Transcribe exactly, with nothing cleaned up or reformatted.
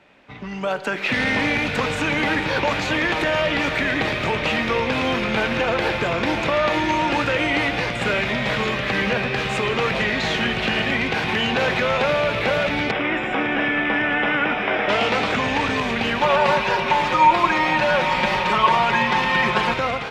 また一つ落ちてゆく時のなんだ断頭台残酷なその儀式に皆が歓喜するあの頃には戻れない変わり果てた